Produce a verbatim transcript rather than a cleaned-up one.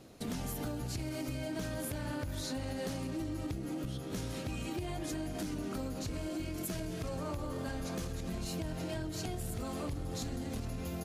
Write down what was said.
Blisko Ciebie na zawsze już i wiem, że tylko Ciebie chcę kochać, choćby świat miał się skończyć.